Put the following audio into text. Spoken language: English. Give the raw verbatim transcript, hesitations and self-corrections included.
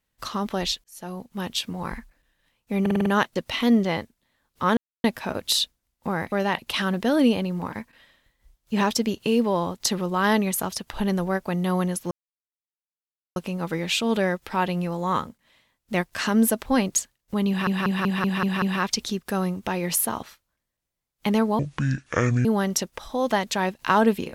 accomplish so much more. You're not dependent on a coach or, or that accountability anymore. You have to be able to rely on yourself to put in the work when no one is looking over your shoulder, prodding you along. There comes a point when you have, you have, you have, you have, you have, you have to keep going by yourself. And there won't be anyone to pull that drive out of you.